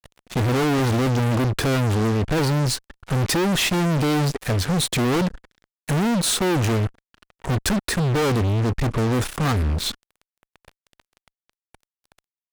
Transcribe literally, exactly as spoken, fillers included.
She had always lived on good terms with the peasants until she engaged as her steward an old soldier who took to burdening the people with fines.